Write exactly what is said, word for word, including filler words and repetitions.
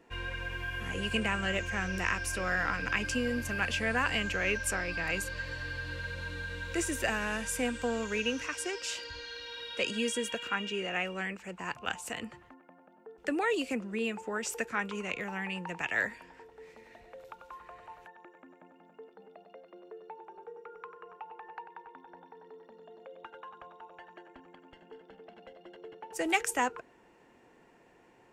Uh, you can download it from the App Store on iTunes. I'm not sure about Android. Sorry, guys. This is a sample reading passage that uses the kanji that I learned for that lesson. The more you can reinforce the kanji that you're learning, the better. So next up,